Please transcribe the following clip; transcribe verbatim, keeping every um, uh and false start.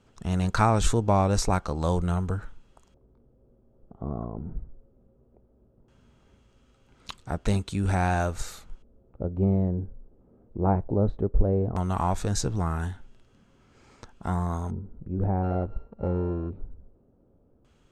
And in college football, that's like a low number. Um, I think you have, again, lackluster play on the offensive line. Um, you have a